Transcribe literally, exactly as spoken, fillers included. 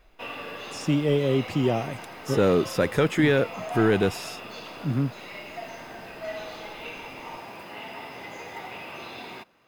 C A A P I. So Psychotria viridis. Mm-hmm.